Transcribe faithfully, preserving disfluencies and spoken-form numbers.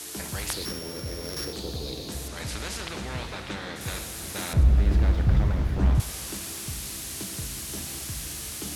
and racism. Right, so this is the world that they're that, that these guys are coming from.